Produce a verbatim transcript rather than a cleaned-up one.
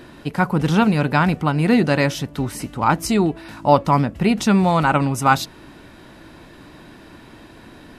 I kako državni organi planiraju da reše tu situaciju, o tome pričamo, naravno uz vaš